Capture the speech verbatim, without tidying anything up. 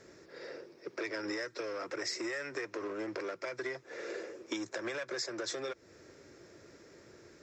precandidato a presidente por Unión por la Patria, y también la presentación de la